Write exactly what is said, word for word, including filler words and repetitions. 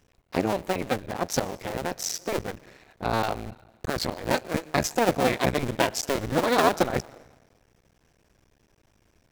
I don't think that that's okay. That's stupid. Um, personally, that, aesthetically, I think that that's stupid. You're like, oh, that's a nice